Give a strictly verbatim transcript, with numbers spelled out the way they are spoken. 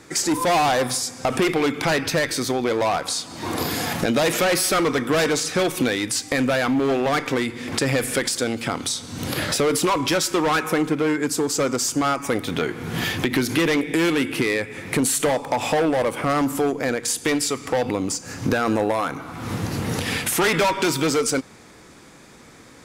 sixty-fives are people who paid taxes all their lives, and they face some of the greatest health needs, and they are more likely to have fixed incomes. So it's not just the right thing to do, it's also the smart thing to do, because getting early care can stop a whole lot of harmful and expensive problems down the line. Free doctors' visits and